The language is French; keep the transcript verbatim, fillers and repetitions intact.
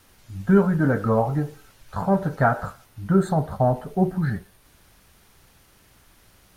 deux rue de la Gorgue, trente-quatre, deux cent trente au Pouget